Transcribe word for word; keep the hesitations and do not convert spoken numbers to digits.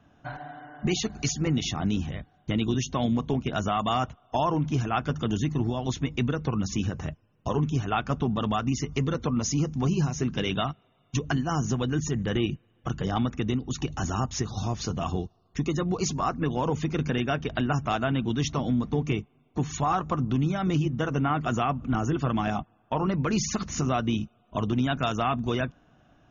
बेशक इसमें निशानी है, यानी गुज़िश्ता उम्मतों के अज़ाबात और उनकी हलाकत का जो जिक्र हुआ उसमें इबरत और नसीहत है, और उनकी हलाकत और बर्बादी से इबरत और नसीहत वही हासिल करेगा जो अल्लाह अज़्ज़ व जल से डरे और क़यामत के दिन उसके अजाब से खौफ ज़दा हो। क्योंकि जब वो इस बात में गौर व फिक्र करेगा कि अल्लाह ताला ने गुज़िश्ता उम्मतों के कुफ्फार पर दुनिया में ही दर्दनाक अजाब नाजिल फरमाया और उन्हें बड़ी सख्त सजा दी, और दुनिया का अजाब गोया